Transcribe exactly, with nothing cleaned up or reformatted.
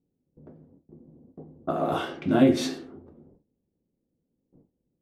Uh, nice.